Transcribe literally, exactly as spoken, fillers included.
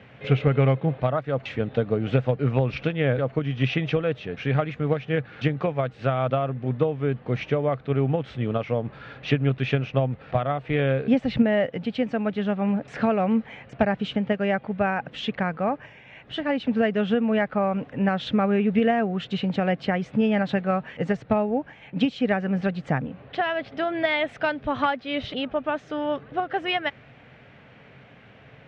Przyszłego roku parafia świętego Józefa w Wolsztynie obchodzi dziesięciolecie. Przyjechaliśmy właśnie dziękować za dar budowy kościoła, który umocnił naszą siedmiotysięczną parafię. Jesteśmy dziecięco-młodzieżową scholą z parafii świętego Jakuba w Chicago. Przyjechaliśmy tutaj do Rzymu jako nasz mały jubileusz dziesięciolecia istnienia naszego zespołu. Dzieci razem z rodzicami. Trzeba być dumny, skąd pochodzisz i po prostu pokazujemy.